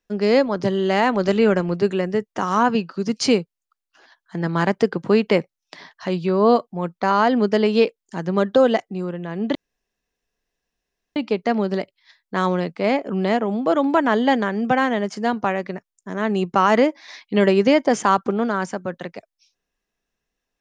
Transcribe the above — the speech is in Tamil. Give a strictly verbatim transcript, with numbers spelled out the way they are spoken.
அங்க முதல்ல முதலையோட முதுகுலருந்து தாவி குதிச்சு, அந்த மரத்துக்கு போயிட்டு, "ஐயோ! முட்டாள் முதலையே! அது மட்டும் இல்ல. நீ ஒரு நன்றி கெட்ட முதலை. நான் உனக்கு உன்ன ரொம்ப ரொம்ப நல்ல நண்பனா நெனச்சு தான் பழகுனேன். ஆனா நீ பாரு, என்னோட இதயத்த சாப்பிடணும்னு ஆசைப்பட்டுருக்க."